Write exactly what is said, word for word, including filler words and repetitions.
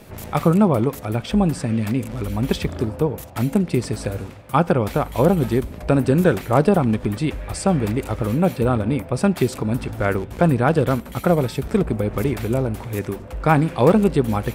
అక్కడున్న వాళ్ళు ఆ లక్ష మంది సైన్యాన్ని వాళ్ళ మంత్రశక్తులతో అంతం చేసేశారు. ఆ తర్వాత ఔరంగజేబ్ తన జనరల్ రాజారాంని పిలిచి అస్సాం వెళ్లి అక్కడ ఉన్న జనాలని వశం చేసుకోమని చెప్పాడు. కానీ రాజారాం అక్కడ వాళ్ళ శక్తులకి భయపడి వెళ్లాలనుకోలేదు. కానీ ఔరంగజేబ్ మాట